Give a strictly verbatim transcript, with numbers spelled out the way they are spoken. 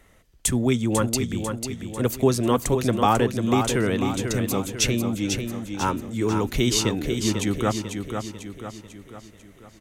to where you want to, to, be. to be. And of course, I'm not talking about it literally in terms of changing um, your location, your geographic.